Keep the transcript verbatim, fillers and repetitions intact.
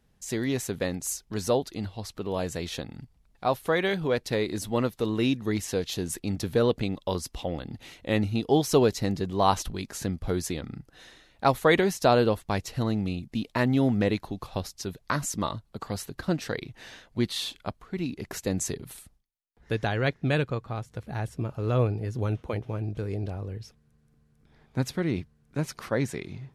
Serious events result in hospitalization. Alfredo Huete is one of the lead researchers in developing Ozpollen, and he also attended last week's symposium. Alfredo started off by telling me the annual medical costs of asthma across the country, which are pretty extensive. The direct medical cost of asthma alone is one point one billion dollars. That's pretty, that's crazy.